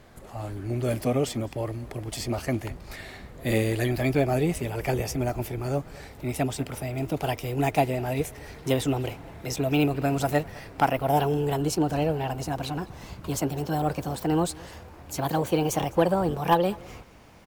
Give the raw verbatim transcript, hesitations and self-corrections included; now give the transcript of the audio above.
al mundo del toro, sino por, por muchísima gente. Eh, el Ayuntamiento de Madrid, y el alcalde así me lo ha confirmado, iniciamos el procedimiento para que una calle de Madrid lleve su nombre. Es lo mínimo que podemos hacer para recordar a un grandísimo torero, una grandísima persona, y el sentimiento de dolor que todos tenemos se va a traducir en ese recuerdo imborrable.